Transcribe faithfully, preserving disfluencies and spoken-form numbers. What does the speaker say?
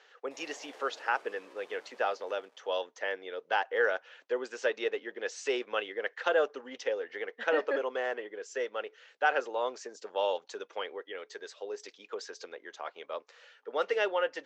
when D two C first happened in like, you know, two thousand eleven, twelve, ten, you know, that era, there was this idea that you're going to save money. You're going to cut out the retailers. You're going to cut out the middleman and you're going to save money. That has long since evolved to the point where, you know, to this holistic ecosystem that you're talking about. The one thing I wanted to